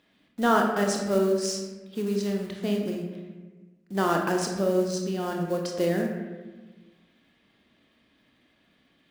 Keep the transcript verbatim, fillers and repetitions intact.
Not, I suppose," he resumed faintly, "not, I suppose, beyond what's there?"